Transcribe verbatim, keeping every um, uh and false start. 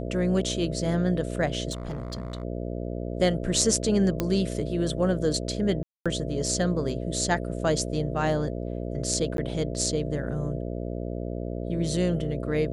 during which he examined afresh his penitent. Then, persisting in the belief that he was one of those timid members of the assembly who sacrificed the inviolate and sacred head to save their own, he resumed in a grave